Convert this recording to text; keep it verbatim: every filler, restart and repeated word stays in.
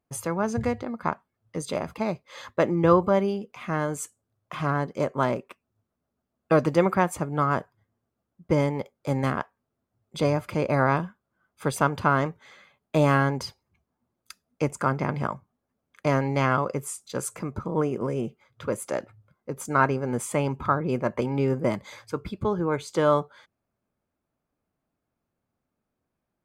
there was a good Democrat, is J F K. But nobody has had it like, or the Democrats have not been in that J F K era for some time, and it's gone downhill. And now it's just completely twisted. It's not even the same party that they knew then. So people who are still